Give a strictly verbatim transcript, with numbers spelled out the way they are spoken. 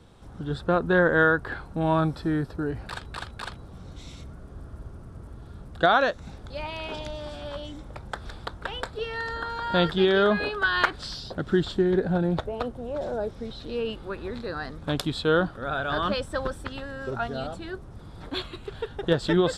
We're just about there, Eric. One, two, three. Got it. Yay! Thank you. Thank you. Thank you very much. I appreciate it, honey. Thank you. I appreciate what you're doing. Thank you, sir. Right on. Okay, so we'll see you Good on job. YouTube. Yes, you will.